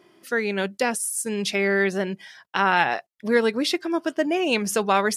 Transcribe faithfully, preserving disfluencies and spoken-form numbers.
for, you know, desks and chairs. And uh, we were like, we should come up with a name. So while we're